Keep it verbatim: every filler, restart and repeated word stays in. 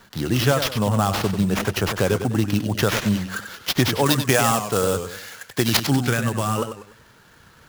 Je lyžař, mnohonásobný mistr České republiky, účastník čtyř olympiád, který spolutrénoval